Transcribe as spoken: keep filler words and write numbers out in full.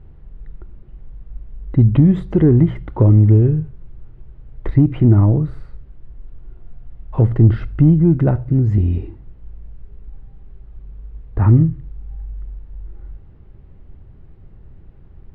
Die düstere Lichtgondel trieb hinaus auf den spiegelglatten See. Dann